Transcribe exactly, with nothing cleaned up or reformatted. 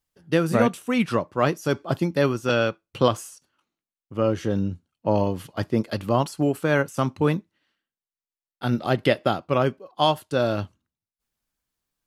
There was the right. odd free drop, right? So I think there was a plus version of, I think, Advanced Warfare at some point. And I'd get that. But I after